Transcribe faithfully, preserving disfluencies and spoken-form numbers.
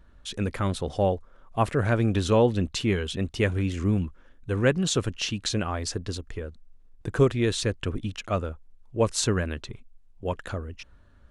in the council hall, after having dissolved in tears in Thierry's room, the redness of her cheeks and eyes had disappeared. The courtiers said to each other, "What serenity! What courage!"